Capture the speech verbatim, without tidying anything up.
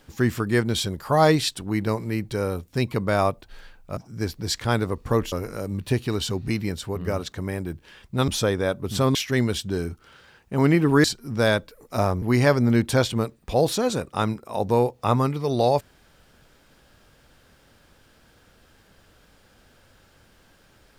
free forgiveness in Christ. We don't need to think about uh, this this kind of approach, uh, meticulous obedience to what mm-hmm. God has commanded. None of them say that, but some extremists do. And we need to realize that um, we have in the New Testament, Paul says it, I'm although I'm under the law,